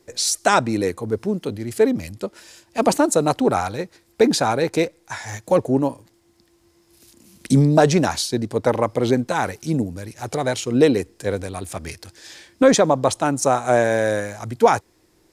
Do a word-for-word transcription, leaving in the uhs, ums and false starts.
stabile come punto di riferimento, è abbastanza naturale pensare che qualcuno immaginasse di poter rappresentare i numeri attraverso le lettere dell'alfabeto. Noi siamo abbastanza eh, abituati